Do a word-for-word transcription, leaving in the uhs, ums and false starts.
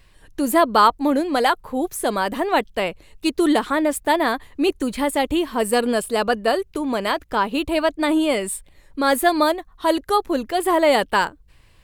तुझा बाप म्हणून मला खूप समाधान वाटतंय की तू लहान असताना मी तुझ्यासाठी हजर नसल्याबद्दल तू मनात काही ठेवत नाहीयेस. माझं मन हलकंफुलकं झालंय आता.